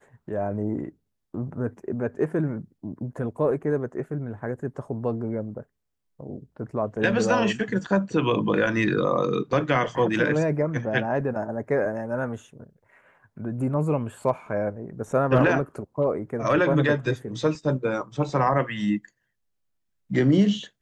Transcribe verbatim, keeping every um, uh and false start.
يعني بت... بتقفل تلقائي كده، بتقفل من الحاجات اللي بتاخد ضجة جامدة او تطلع لا ترند بس ده مش بقى. فكره خدت ب- ب- يعني آه، ضجه على الفاضي، حتى لا لو هي كان جامدة انا حلو. عادي، انا انا كده يعني، انا مش، دي نظرة مش صح يعني، بس انا طب بقول لا، لك تلقائي كده، اقول لك تلقائي انا بجد، اسمه بتقفل. مسلسل مسلسل عربي جميل،